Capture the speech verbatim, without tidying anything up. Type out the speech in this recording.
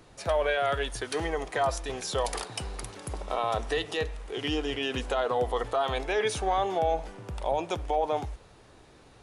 How they are, it's aluminum casting, so uh, they get really really tight over time. And there is one more on the bottom